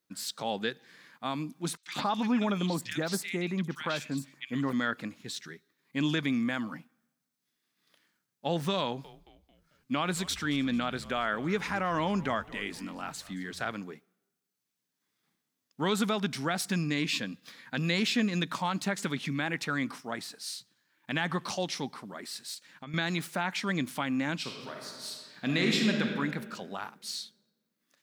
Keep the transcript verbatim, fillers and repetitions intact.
called it, um, was probably one of the most devastating depressions in North American history, in living memory. Although not as extreme and not as dire, we have had our own dark days in the last few years, haven't we? Roosevelt addressed a nation, a nation in the context of a humanitarian crisis, an agricultural crisis, a manufacturing and financial crisis, a nation at the brink of collapse.